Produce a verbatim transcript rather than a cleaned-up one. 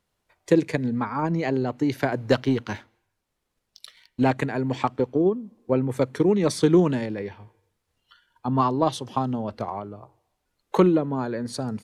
تلك المعاني اللطيفة الدقيقة، لكن المحققون والمفكرون يصلون إليها. أما الله سبحانه وتعالى كلما الإنسان